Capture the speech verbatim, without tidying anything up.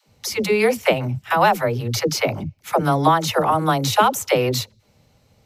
to do your thing, however you cha-ching. From the launch your online shop stage